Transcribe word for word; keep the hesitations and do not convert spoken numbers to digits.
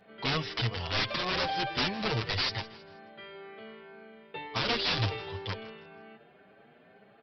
ゴンスケは相変わらず貧乏でした。ある日のこと。